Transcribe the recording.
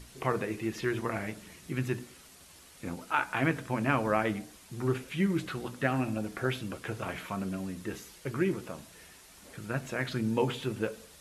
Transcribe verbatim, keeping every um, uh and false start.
part of the Atheist series where I even said, you know, I, I'm at the point now where I refuse to look down on another person because I fundamentally disagree with them. Because that's actually most of the